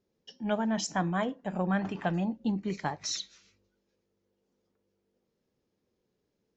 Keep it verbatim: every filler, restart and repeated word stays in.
No van estar mai romànticament implicats.